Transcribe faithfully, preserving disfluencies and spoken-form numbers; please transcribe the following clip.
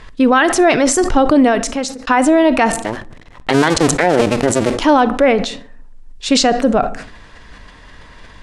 He wanted to write Missus Polk a note to catch the Kaiser in Augusta, and luncheon's early because of the Kellogg Bridge. She shut the book.